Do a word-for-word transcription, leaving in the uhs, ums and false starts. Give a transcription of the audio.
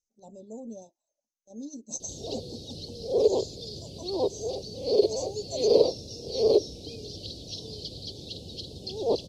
la Meloni è amica amica di